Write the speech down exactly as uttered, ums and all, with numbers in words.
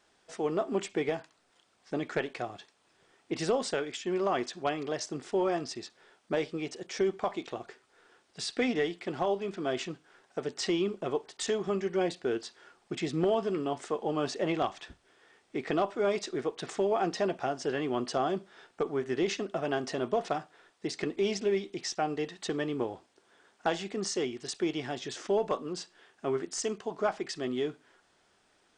therefore not much bigger than a credit card. It is also extremely light, weighing less than four ounces, making it a true pocket clock. The Speedy can hold the information of a team of up to two hundred racebirds, which is more than enough for almost any loft. It can operate with up to four antenna pads at any one time, but with the addition of an antenna buffer, this can easily be expanded to many more. As you can see, the Speedy has just four buttons, and with its simple graphics menu,